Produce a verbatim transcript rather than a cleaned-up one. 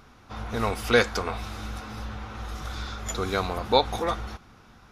e non flettono. Togliamo la boccola.